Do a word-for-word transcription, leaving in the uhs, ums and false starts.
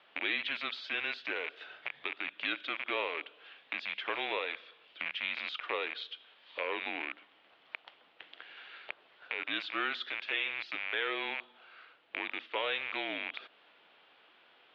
Wages of sin is death, but the gift of God is eternal life through Jesus Christ, our Lord. Uh, this verse contains the marrow or the fine gold